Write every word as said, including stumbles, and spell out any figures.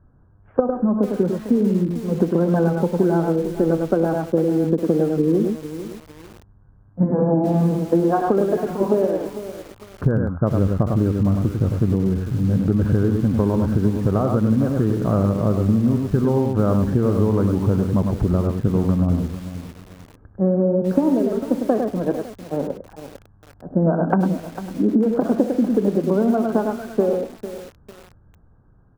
סוף שנות ה-שלושים מדברים על הפופולריות של הפלאפל בתל אביב. והיא רק הולכת וחוברת. כן, עכשיו זה הפך להיות משהו שאפילו במחירים שהם כבר לא מחירים שלה, אז אני מניח שהזמינות שלו והמחיר הזול היו חלק מהפופולריות שלו גם אז. כן, אני לא ספק, זאת אומרת, יש לך תפקיד שמדברים על כך